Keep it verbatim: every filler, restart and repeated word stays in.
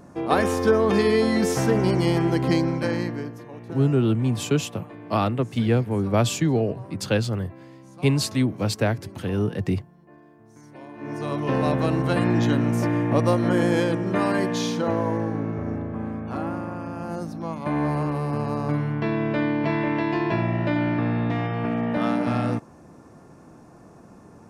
I still hear you singing in the King David's Hotel. Udnyttede min søster og andre piger, hvor vi var syv år i tresserne. Hendes liv var stærkt præget af det. Songs of love and vengeance of the midnight show as Mahan.